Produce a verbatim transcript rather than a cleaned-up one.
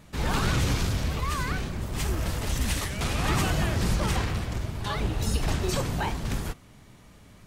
촉발.